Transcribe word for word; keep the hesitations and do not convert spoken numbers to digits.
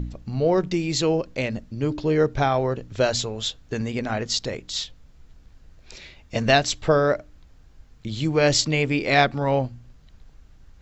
more diesel and nuclear-powered vessels than the United States. And that's per U S Navy Admiral